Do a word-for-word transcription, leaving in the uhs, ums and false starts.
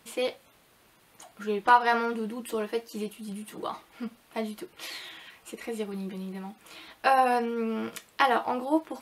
C'est... J'ai pas vraiment de doute sur le fait qu'ils étudient du tout, hein. Pas du tout. C'est très ironique bien évidemment. Euh, alors en gros pour